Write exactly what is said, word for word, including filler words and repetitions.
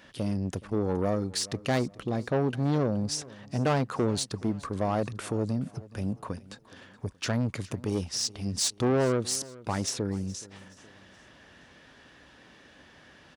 and the poor rogues to gape like old mules, and I caused to be provided for them a banquet, with drink of the best, and store of spiceries.